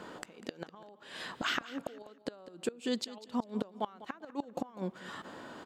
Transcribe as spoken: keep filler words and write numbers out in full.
OK 的。然后韩国的就是交通的话，它的路况